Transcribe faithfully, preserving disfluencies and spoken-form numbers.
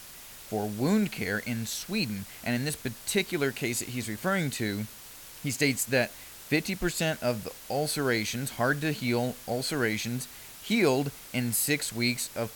for wound care in Sweden. And in this particular case that he's referring to, he states that fifty percent of the ulcerations, hard to heal ulcerations, healed in six weeks of